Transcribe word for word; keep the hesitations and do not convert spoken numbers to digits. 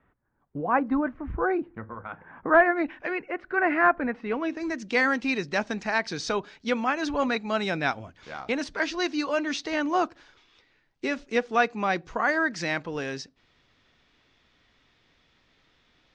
Why do it for free? Right. Right? I mean, I mean, it's going to happen. It's the only thing that's guaranteed is death and taxes. So you might as well make money on that one. Yeah. And especially if you understand, look, if if like my prior example is